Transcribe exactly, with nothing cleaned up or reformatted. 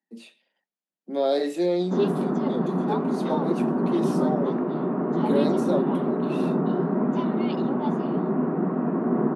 Mas eu ainda fico na dúvida, principalmente porque são grandes autores.